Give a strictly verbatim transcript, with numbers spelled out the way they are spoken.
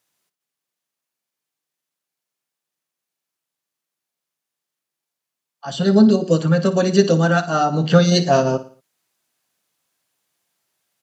আসলে বন্ধু প্রথমে তো বলি যে তোমার আহ, মুখে ওই আহ,